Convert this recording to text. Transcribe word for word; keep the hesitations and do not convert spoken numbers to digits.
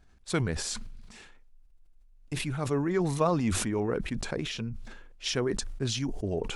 So, miss, if you have a real value for your reputation, show it as you ought.